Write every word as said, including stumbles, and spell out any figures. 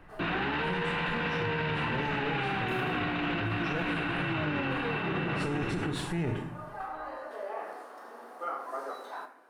So what was feared?